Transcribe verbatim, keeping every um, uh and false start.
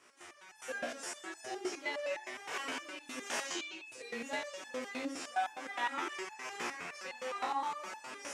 Together, and we